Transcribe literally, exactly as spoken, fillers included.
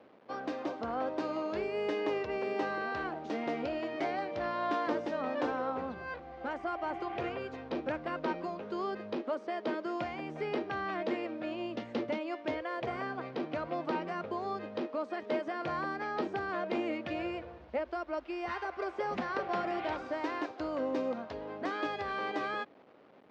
Volto e viagem internacional. Mas só basta um print pra acabar com tudo. Você dando em cima de mim. Tenho pena dela, que amo um vagabundo. Com certeza ela não sabe que eu tô bloqueada pro seu namoro dar certo.